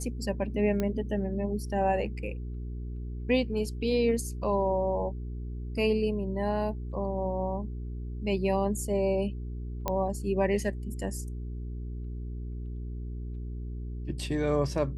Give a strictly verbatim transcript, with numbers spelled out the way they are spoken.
y pues aparte obviamente también me gustaba de que Britney Spears o Kylie Minogue o Beyoncé o así varios artistas. Qué chido, o sea,